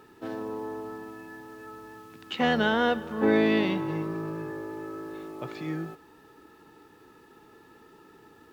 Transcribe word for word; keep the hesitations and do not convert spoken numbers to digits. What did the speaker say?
Can I bring a few